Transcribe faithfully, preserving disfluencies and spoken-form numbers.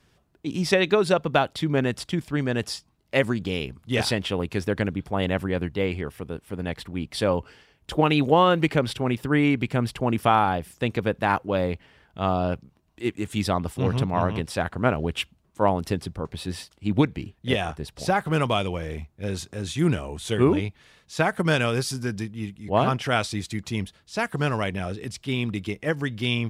He said it goes up about two minutes, two, three minutes every game, yeah. essentially, because they're going to be playing every other day here for the for the next week. So twenty-one becomes twenty-three, becomes twenty-five. Think of it that way uh, if, if he's on the floor mm-hmm, tomorrow mm-hmm. against Sacramento, which for all intents and purposes, he would be yeah. at, at this point. Sacramento, by the way, as as you know, certainly. Who? Sacramento, this is the, the you, you contrast these two teams. Sacramento right now, it's game to game. Every game